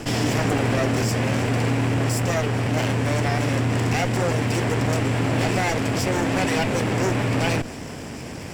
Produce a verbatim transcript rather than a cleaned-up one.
Something about this stuff, man, man, I am. I go and get the money. I'm not out of control money. I'm in the group, right?